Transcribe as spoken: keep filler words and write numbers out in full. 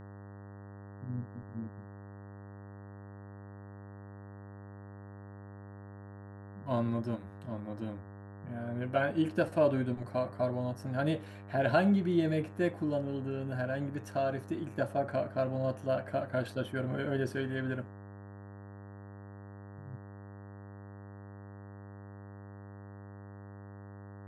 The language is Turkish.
Anladım, anladım. Yani, ben ilk defa duydum bu ka karbonatın, hani, herhangi bir yemekte kullanıldığını, herhangi bir tarifte ilk defa ka karbonatla ka karşılaşıyorum. Ö öyle söyleyebilirim.